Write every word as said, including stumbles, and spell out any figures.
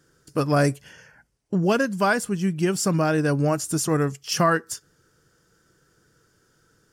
But like, what advice would you give somebody that wants to sort of chart